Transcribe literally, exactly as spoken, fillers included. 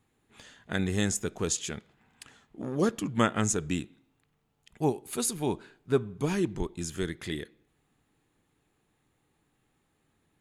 And hence the question. What would my answer be? Well, first of all, the Bible is very clear.